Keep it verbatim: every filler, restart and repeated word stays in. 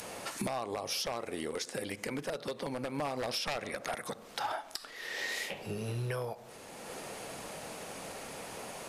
maalaussarjoista. Eli mitä tuo tuommoinen maalaussarja tarkoittaa? No,